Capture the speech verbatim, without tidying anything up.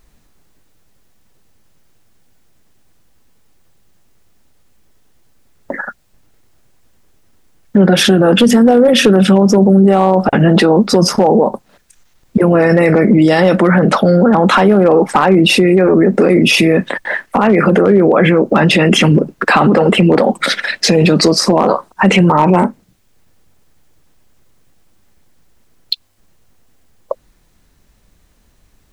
是的，是的，之前在瑞士的时候坐公交，反正就坐错过，因为那个语言也不是很通，然后它又有法语区，又有德语区，法语和德语我是完全听不看不懂，听不懂，所以就坐错了，还挺麻烦。